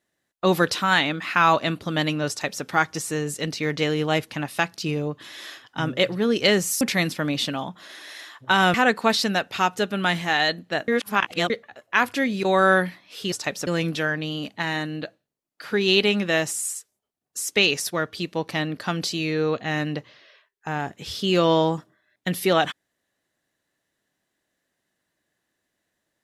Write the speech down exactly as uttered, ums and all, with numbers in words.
over time how implementing those types of practices into your daily life can affect you. Um, it really is so transformational. Um, I had a question that popped up in my head that after your healing types of healing journey and creating this space where people can come to you and uh, heal and feel at home.